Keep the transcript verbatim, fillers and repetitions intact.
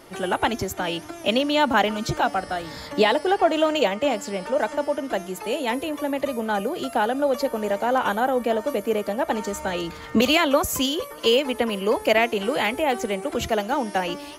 లా పనిచేస్తాయి. ఎనీమియా బారి నుంచి కాపాడతాయి. యాలకుల పొడిలోని యాంటీ ఆక్సిడెంట్లు రక్తపోటును తగ్గిస్తే యాంటీ ఇన్ఫ్లమేటరీ గుణాలు ఈ కాలంలో వచ్చే కొన్ని రకాల అనారోగ్యాలకు వ్యతిరేకంగా పనిచేస్తాయి. మిరియాల్లో సి, ఏ విటమిన్లు, కెరాటిన్లు, యాంటీ ఆక్సిడెంట్లు పుష్కలంగా ఉంటాయి.